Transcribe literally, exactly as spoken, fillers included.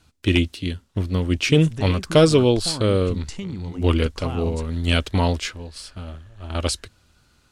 перейти в новый чин. Он отказывался, более того, не отмалчивался, а распекал